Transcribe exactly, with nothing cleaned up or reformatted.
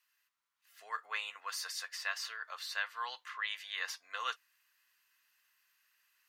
Fort Wayne was the successor of several previous military